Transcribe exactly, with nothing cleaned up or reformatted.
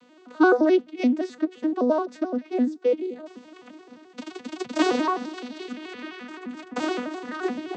I'll link in description below to his video.